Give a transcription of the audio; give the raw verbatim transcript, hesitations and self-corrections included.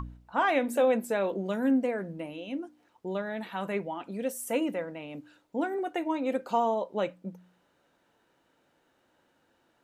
Hi, I'm so-and-so. Learn their name. Learn how they want you to say their name. Learn what they want you to call, like...